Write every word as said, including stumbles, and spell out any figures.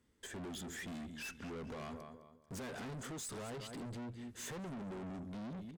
Philosophie spürbar. Sein Einfluss reicht in die Phänomenologie